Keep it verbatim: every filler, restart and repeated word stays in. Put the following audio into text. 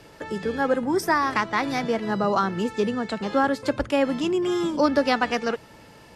itu nggak berbusa. Katanya biar nggak bau amis, jadi ngocoknya tuh harus cepet kayak begini nih. Untuk yang pakai telur